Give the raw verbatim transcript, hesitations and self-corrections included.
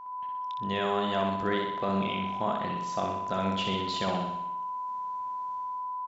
Neo Young break Peng Yinghua and Sam Tan Chin Siong.